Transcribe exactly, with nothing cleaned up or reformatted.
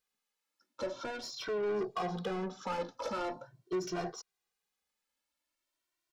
The first rule of Don't Fight Club is let's